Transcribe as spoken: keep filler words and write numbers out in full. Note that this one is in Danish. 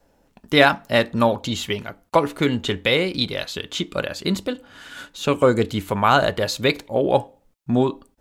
det er, at når de svinger golfkøllen tilbage i deres chip og deres indspil, så rykker de for meget af deres vægt over mod